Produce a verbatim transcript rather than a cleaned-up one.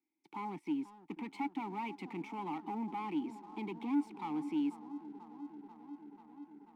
Policies that protect our right to control our own bodies and against policies